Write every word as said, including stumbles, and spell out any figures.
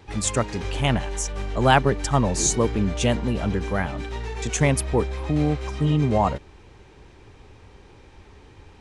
constructed qanats, elaborate tunnels sloping gently underground to transport cool, clean water